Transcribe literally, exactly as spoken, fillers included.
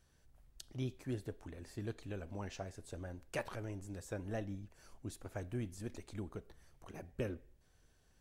Les cuisses de poulet, c'est là qu'il a le moins cher cette semaine. quatre-vingt-dix-neuf cents la livre, ou si tu préfères deux virgule dix-huit le kilo. Écoute, pour la belle